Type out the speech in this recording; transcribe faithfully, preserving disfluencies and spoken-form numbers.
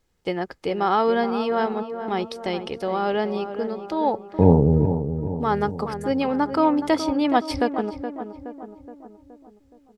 てなくて、まあ、アウラにはま、まあ、行きたいけど、アウラに行くのと、うんうん。まあ、なんか普通にお腹を満たしに、まあ、近くの